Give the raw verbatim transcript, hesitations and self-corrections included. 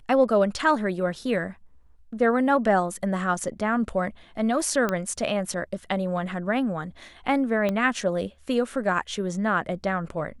I will go and tell her you are here." There were no bells in the house at Downport, and no servants to answer if anyone had rang one, and very naturally, Theo forgot she was not at Downport.